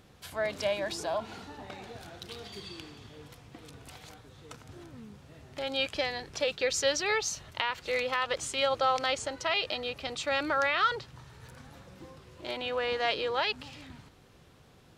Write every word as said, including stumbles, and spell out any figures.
for a day or so. Then you can take your scissors after you have it sealed all nice and tight, and you can trim around any way that you like.